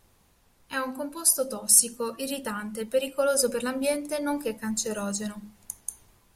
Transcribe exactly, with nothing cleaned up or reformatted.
È un composto tossico, irritante, pericoloso per l'ambiente nonché cancerogeno.